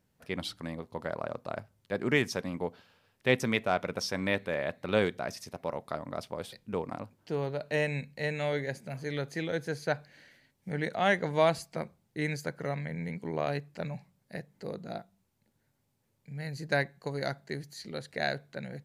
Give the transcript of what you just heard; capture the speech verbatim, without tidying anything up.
Kiinnostaisiko niinku kokeilla jotain? Et yritit sä niinku, teit sä mitään periaatteessa sen eteen, että löytäisit sitä porukkaa, jonka kanssa voisi duunailla? Tuota, en, en oikeastaan silloin. Silloin itse asiassa me oli aika vasta Instagramin niinku laittanut, että tuota, me en sitä kovin aktiivisesti silloin olisi käyttänyt.